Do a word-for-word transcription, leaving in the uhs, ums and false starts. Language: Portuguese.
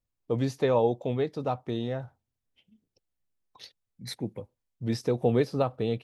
Eu visitei, ó, o Convento da Penha desculpa, visitei o Convento da Penha